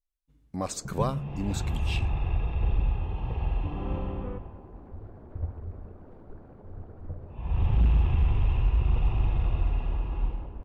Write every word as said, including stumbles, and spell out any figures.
Москва и москвичи.